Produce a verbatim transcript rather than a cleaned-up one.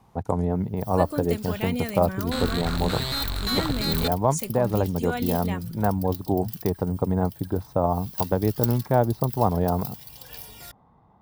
meg ami, ami alaptevékenységnek tartozik, az ilyen módon ilyen van. De ez a legnagyobb ilyen nem mozgó tételünk, ami nem függ össze a, a bevételünkkel, viszont van olyan